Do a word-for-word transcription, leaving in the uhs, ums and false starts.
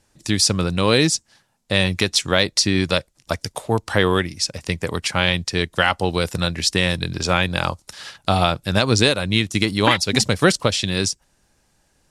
through some of the noise and gets right to like like the core priorities, I think, that we're trying to grapple with and understand in design now. Uh, and that was it. I needed to get you on. So I guess my first question is,